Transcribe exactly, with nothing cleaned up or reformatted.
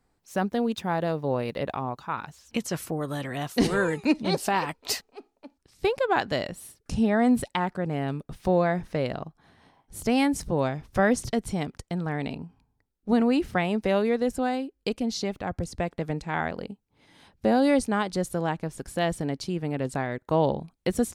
something we try to avoid at all costs. It's a four-letter F word, in fact. Think about this. Karen's acronym for FAIL stands for First Attempt in Learning. When we frame failure this way, it can shift our perspective entirely. Failure is not just a lack of success in achieving a desired goal. It's a